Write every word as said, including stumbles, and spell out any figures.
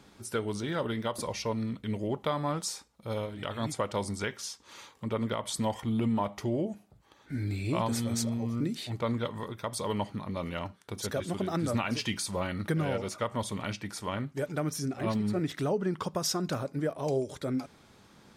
Das ist der Rosé, aber den gab es auch schon in Rot damals, äh, Jahrgang mhm. zweitausendsechs. Und dann gab es noch Le Marteau. Nee, ähm, das war es auch nicht. Und dann gab es aber noch einen anderen, ja. Tatsächlich es gab noch so einen anderen. Diesen Einstiegswein. Genau. Ja, es gab noch so einen Einstiegswein. Wir hatten damals diesen Einstiegswein. Ähm, ich glaube, den Coppa Santa hatten wir auch. Dann